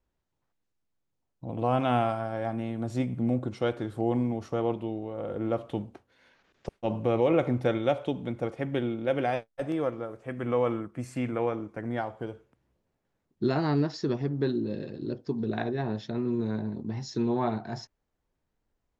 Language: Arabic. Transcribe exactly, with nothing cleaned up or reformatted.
والله انا يعني مزيج، ممكن شويه تليفون وشويه برضو آه، اللابتوب. طب بقول لك، انت اللابتوب انت بتحب اللاب العادي ولا بتحب اللي هو البي سي اللي هو التجميع وكده؟ لا انا عن نفسي بحب ال- اللابتوب العادي علشان آه، بحس ان هو اسهل.